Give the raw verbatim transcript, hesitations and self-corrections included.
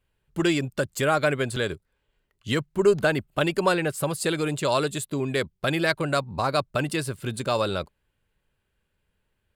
ఎప్పుడూ ఇంత చిరాకనిపించలేదు. ఎప్పుడూ దాని పనికిమాలిన సమస్యల గురించి ఆలోచిస్తూ ఉండే పని లేకుండా బాగా పనిచేసే ఫ్రిడ్జ్ కావాలి నాకు!